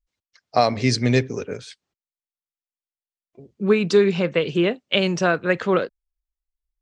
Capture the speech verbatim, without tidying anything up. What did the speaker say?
Um, he's manipulative. We do have that here, and uh, they call it